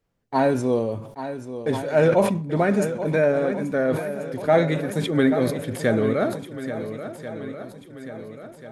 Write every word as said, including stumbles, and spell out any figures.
Also, also, ich, also offi- du meintest, in der, in der, die Frage geht jetzt nicht unbedingt um das Offizielle, oder?